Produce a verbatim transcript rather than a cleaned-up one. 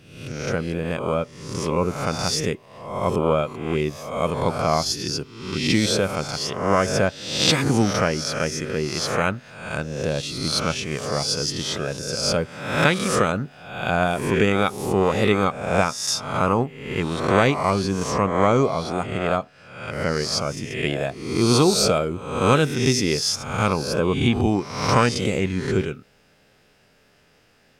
Premier Network. There's a lot of fantastic other work with other podcasts. He's a producer, fantastic writer, jack of all trades basically is Fran, and uh, she's been smashing it for us as digital editor. So thank you, Fran, uh, for being up, for heading up that panel. It was great. I was in the front row. I was lapping it up. Very excited to be there. It was also one of the busiest panels. There were people trying to get in who couldn't.